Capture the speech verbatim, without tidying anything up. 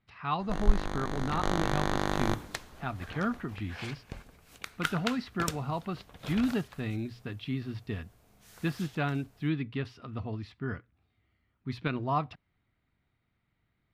how the Holy Spirit will not only help us to have the character of Jesus, but the Holy Spirit will help us do the things that Jesus did. This is done through the gifts of the Holy Spirit. We spend a lot of time